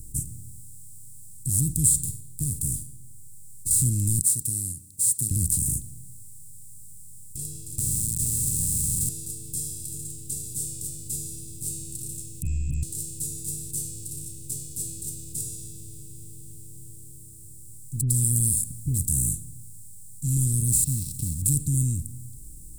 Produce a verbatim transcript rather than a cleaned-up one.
Выпуск пятый. семнадцатое столетие. Глава пятая. Малороссийский гетман